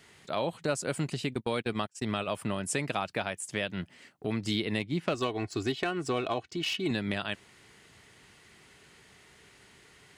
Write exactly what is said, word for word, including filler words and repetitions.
Auch das öffentliche Gebäude maximal auf neunzehn Grad geheizt werden. Um die Energieversorgung zu sichern, soll auch die Schiene mehr ein